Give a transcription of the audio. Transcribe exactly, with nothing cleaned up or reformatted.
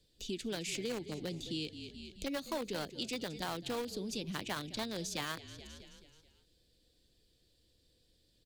提出了十六个问题，但是后者一直等到州总检察长詹乐霞